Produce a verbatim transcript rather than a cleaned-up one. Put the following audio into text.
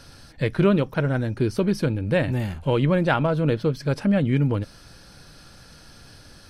네, 그런 역할을 하는 그 서비스였는데 네. 어, 이번에 이제 아마존 웹 서비스가 참여한 이유는 뭐냐?